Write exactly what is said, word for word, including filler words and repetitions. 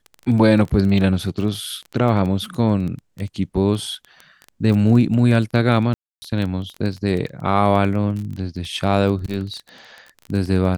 Bueno, pues mira, nosotros trabajamos con equipos de muy, muy alta gama. Tenemos desde Avalon, desde Shadow Hills, desde